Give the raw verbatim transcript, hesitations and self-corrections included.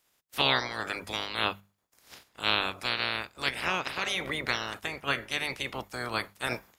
far more than blown up. Uh, but, uh, like, how, how do you rebound? I think, like, getting people through, like, and